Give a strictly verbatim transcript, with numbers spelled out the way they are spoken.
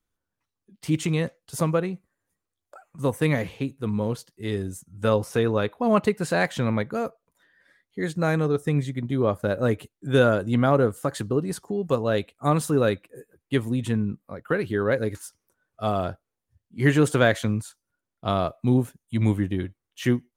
teaching it to somebody, the thing I hate the most is they'll say like, well, I want to take this action. I'm like, oh, here's nine other things you can do off that. Like the, the amount of flexibility is cool, but like, honestly, like give Legion like credit here, right? Like it's, uh, here's your list of actions, uh, move, you move your dude, shoot,